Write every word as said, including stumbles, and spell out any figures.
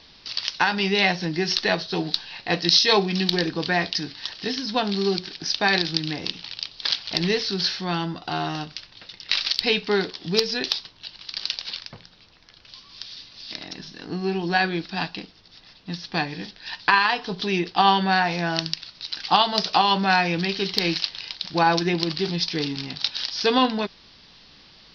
I mean, they had some good stuff, so at the show we knew where to go back to. This is one of the little spiders we made. And this was from uh, Paper Wizard. And it's a little library pocket and spider. I completed all my, um, almost all my uh, make and takes while they were demonstrating there. Some of them were